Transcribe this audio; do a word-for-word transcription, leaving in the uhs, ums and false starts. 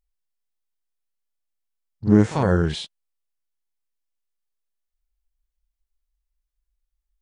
refers